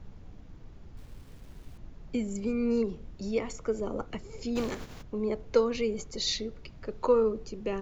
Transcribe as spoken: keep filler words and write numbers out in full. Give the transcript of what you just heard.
извини я сказала афина у меня тоже есть ошибки какое у тебя